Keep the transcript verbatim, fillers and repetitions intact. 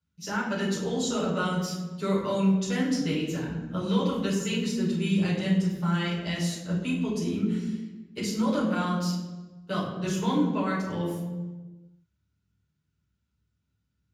Yeah, but it's also about your own trend data. A lot of the things that we identify as a people team, it's not about, well, there's one part of